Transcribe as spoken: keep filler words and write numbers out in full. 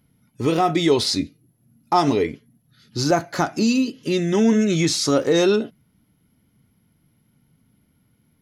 ורבי יוסי, אמרי, זכאי אינון ישראל